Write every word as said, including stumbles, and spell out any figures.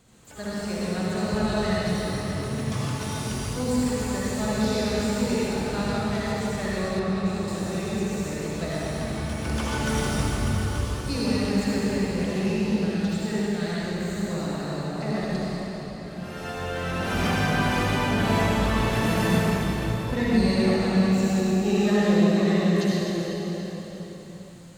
Premier